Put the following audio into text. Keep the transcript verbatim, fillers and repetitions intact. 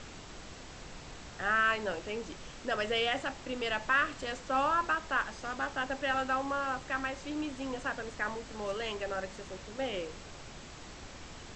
Ai, não, entendi. Não, mas aí essa primeira parte é só a batata, só a batata pra ela dar uma, ficar mais firmezinha, sabe? Pra não ficar muito molenga na hora que você for comer.